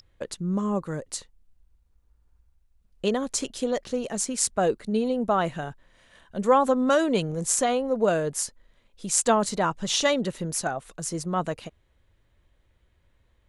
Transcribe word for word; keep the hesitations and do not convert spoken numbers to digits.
Margaret. Inarticulately as he spoke, kneeling by her, and rather moaning than saying the words, he started up, ashamed of himself, as his mother came.